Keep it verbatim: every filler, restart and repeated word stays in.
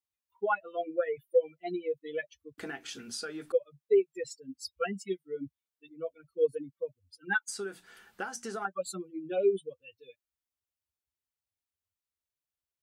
quite a long way from any of the electrical connections. So you've got a big distance, plenty of room that you're not going to cause any problems. And that's sort of, that's designed by someone who knows what they're doing.